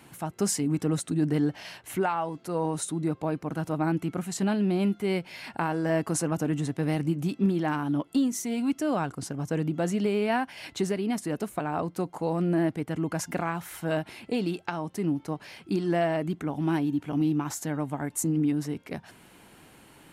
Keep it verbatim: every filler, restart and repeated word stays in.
fatto seguito lo studio del flauto, studio poi portato avanti professionalmente al Conservatorio Giuseppe Verdi di Milano. In seguito al Conservatorio di Basilea Cesarini ha studiato flauto con Peter Lucas Graf e lì ha ottenuto il diploma, i diplomi Master of Arts in Music.